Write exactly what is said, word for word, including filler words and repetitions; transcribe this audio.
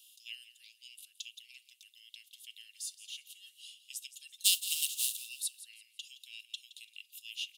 higher problem for Tokamak that they're going to have to figure out a solution for is the protocol follows around toka token inflation.